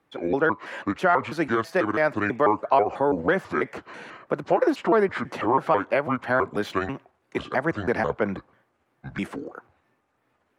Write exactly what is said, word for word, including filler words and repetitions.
older. The charges against Anthony Burke are horrific, but the point of the story that should terrify every parent listening is everything that happened before.